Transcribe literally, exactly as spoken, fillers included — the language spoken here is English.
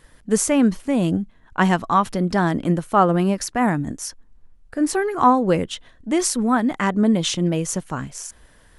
The same thing I have often done in the following experiments, concerning all which this one admonition may suffice.